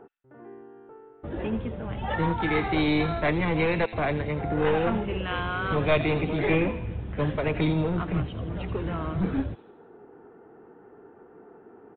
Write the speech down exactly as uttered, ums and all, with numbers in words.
Thank you so much. Thank you, Betty. Tahniah je dapat anak yang kedua. Alhamdulillah. Semoga ada yang ketiga, keempat dan kelima. Masya-Allah, cukup dah.